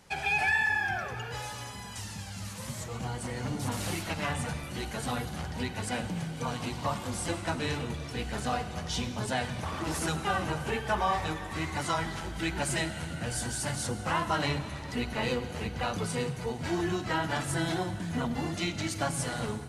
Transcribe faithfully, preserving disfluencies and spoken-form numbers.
Sou fazer uma frica nessa, fricazói, fricazé. Pode corta o seu cabelo, fricazói, chimpanzé. O seu cano, frica móvel, fricazói, fricacê. É sucesso pra valer, frica eu, frica você. Orgulho da nação, não mude de estação.